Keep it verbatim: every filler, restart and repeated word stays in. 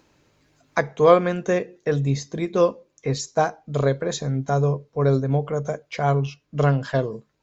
Actualmente el distrito está representado por el Demócrata Charles Rangel.